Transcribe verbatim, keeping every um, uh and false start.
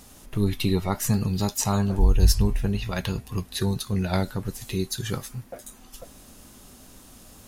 Durch die gewachsenen Umsatzzahlen wurde es notwendig, weitere Produktions- und Lagerkapazität zu schaffen.